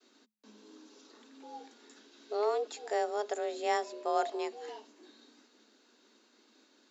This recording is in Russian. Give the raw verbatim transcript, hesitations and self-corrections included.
лунтик и его друзья сборник